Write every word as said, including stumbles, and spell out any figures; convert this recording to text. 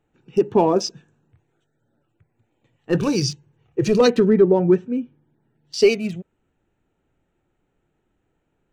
hit pause. And please, if you'd like to read along with me, say these words.